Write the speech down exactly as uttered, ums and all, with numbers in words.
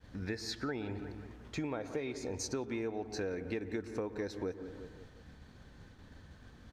this screen to my face and still be able to get a good focus with